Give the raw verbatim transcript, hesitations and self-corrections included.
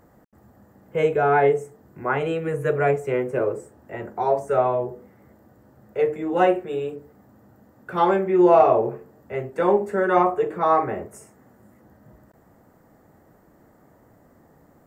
Hey guys, my name is Zebrai Santos, and also, if you like me, comment below, and don't turn off the comments.